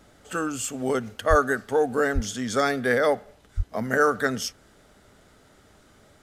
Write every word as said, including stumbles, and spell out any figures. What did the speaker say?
would target programs designed to help Americans